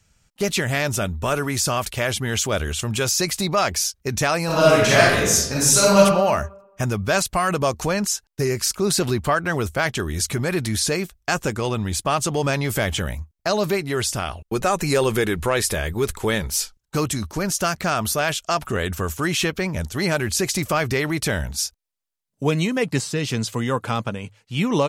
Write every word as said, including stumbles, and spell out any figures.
Get your hands on buttery soft cashmere sweaters from just sixty bucks, Italian leather jackets, and so much more. And the best part about Quince, they exclusively partner with factories committed to safe, ethical, and responsible manufacturing. Elevate your style without the elevated price tag with Quince. Go to quince.com slash upgrade for free shipping and three sixty-five day returns. When you make decisions for your company, you look